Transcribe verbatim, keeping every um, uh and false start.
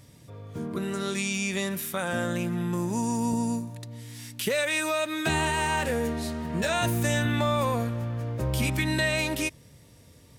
When the leaving finally moved, carry what matters, nothing more. Keep your name, keep